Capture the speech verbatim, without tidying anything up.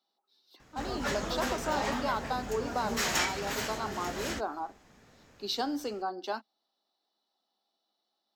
आणि लक्षात असं आहे की आता गोळीबार झाला या ठिकाणी मारले जाणार किशन सिंगांच्या